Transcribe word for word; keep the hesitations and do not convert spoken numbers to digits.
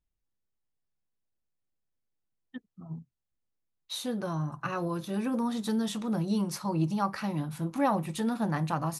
嗯，是的，哎，我觉得这个东西真的是不能硬凑，一定要看缘分，不然我觉得真的很难找到